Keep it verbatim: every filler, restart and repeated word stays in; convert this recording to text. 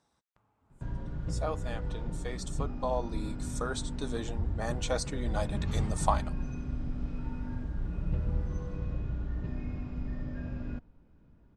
Southampton faced Football League First Division Manchester United in the final.